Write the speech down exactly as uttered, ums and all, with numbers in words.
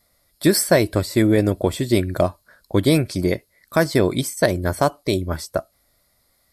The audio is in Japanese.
十歳年上のご主人が、ご元気で、家事を一切なさっていました。